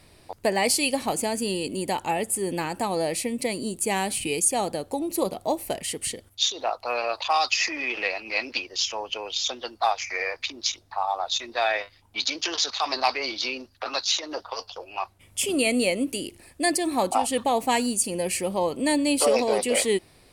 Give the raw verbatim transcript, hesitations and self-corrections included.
本来是一个好消息，你的儿子拿到了深圳一家学校的工作的 offer， 是不是？是的，呃，他去年年底的时候就深圳大学聘请他了，现在已经就是他们那边已经跟他签了合同了。去年年底，那正好就是爆发疫情的时候，啊、那那时候就是